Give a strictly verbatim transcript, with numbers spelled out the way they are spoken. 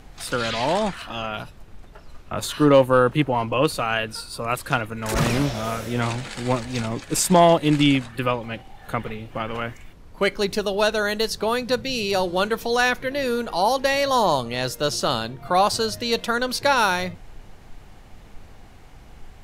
at all. Uh, uh, screwed over people on both sides, so that's kind of annoying. Uh, you know, one, you know, a small indie development company, by the way. Quickly to the weather, and it's going to be a wonderful afternoon all day long as the sun crosses the Eternum sky.